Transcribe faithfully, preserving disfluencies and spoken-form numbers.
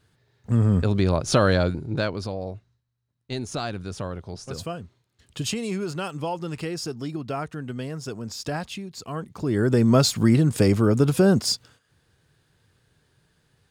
Mm-hmm. It'll be a lot. Sorry, I, that was all inside of this article still. That's fine. Ticini, who is not involved in the case, said legal doctrine demands that when statutes aren't clear, they must read in favor of the defense.